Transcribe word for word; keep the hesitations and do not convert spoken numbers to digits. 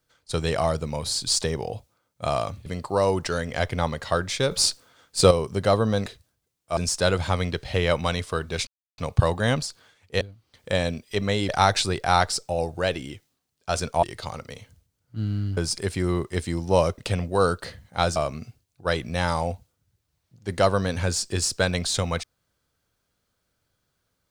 So they are the most stable, uh, even grow during economic hardships. So the government, uh, instead of having to pay out money for additional programs, it, yeah. and it may actually acts already as an economy. Because mm. if you if you look, can work as um right now, the government has is spending so much